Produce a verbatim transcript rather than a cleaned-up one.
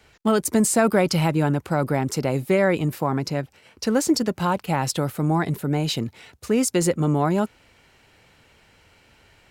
Well, it's been so great to have you on the program today. Very informative. To listen to the podcast or for more information, please visit Memorial